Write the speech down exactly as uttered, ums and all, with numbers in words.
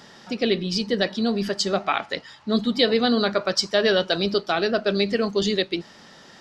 le visite da chi non vi faceva parte. Non tutti avevano una capacità di adattamento tale da permettere un così repentino